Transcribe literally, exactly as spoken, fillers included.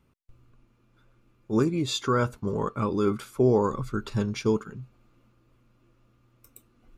Lady Strathmore outlived four of her ten children.